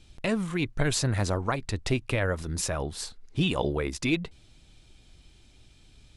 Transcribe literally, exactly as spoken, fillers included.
Every person has a right to take care of themselves. He always did.